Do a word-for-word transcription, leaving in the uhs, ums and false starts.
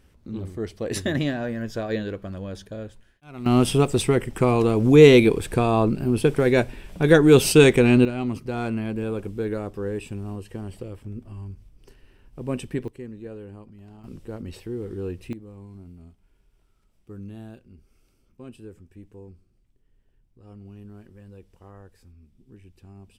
in mm-hmm. the first place. Anyhow, you know, that's how I ended up on the West Coast. I don't know. This was off this record called uh, Wig. It was called, and it was after I got I got real sick, and I ended I almost died, and I had to have like a big operation and all this kind of stuff, and um, a bunch of people came together to help me out and got me through it. Really, T-Bone and uh, Burnett and a bunch of different people, Loudon Wainwright, Van Dyke Parks, and Richard Thompson,